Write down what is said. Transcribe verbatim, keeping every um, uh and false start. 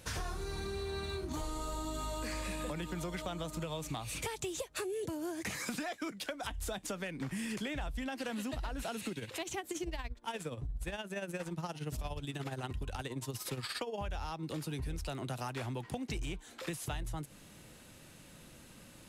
Und ich bin so gespannt, was du daraus machst. Radio Hamburg. Sehr gut, können wir eins zu eins verwenden. Lena, vielen Dank für deinen Besuch. Alles, alles Gute. Recht herzlichen Dank. Also, sehr, sehr, sehr sympathische Frau, Lena Meyer-Landrut. Alle Infos zur Show heute Abend und zu den Künstlern unter radio hamburg punkt de bis zweiundzwanzig Uhr.